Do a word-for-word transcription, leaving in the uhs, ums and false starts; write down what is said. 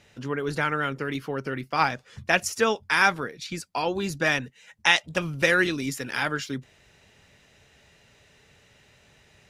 when it was down around thirty-four, thirty-five. That's still average. He's always been, at the very least, an average three.